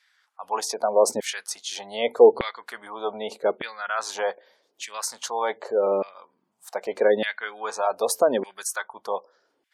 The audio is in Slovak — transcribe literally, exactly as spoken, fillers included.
a boli ste tam vlastne všetci, čiže niekoľko ako keby hudobných kapiel naraz, že či vlastne človek v takej krajine ako je ú es á dostane vôbec takúto